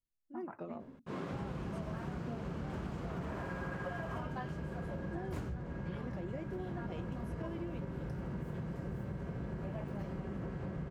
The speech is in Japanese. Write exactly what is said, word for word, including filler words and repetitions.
なんか、なんか、なんか意外となんかエビ使う料理